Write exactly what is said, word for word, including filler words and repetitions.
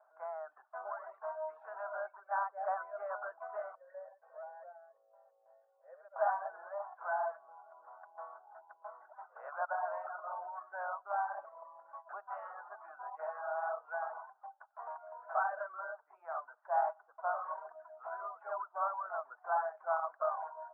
And the swing, you should have heard the knockout, yeah, but then everybody lives right. Everybody knows themselves right. We're dancing to the jailhouse right. Spider Murphy on the saxophone. Little Joe's blowing on the slide trombone.